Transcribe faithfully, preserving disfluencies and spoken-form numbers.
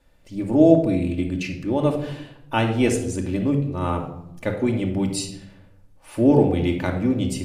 Европы и Лига Чемпионов. А если заглянуть на какой-нибудь форум или комьюнити,